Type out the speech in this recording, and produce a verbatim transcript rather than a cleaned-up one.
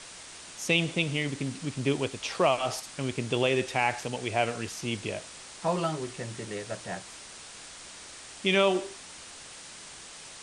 Same thing here. We can we can do it with a trust, and we can delay the tax on what we haven't received yet. How long we can delay the tax? You know,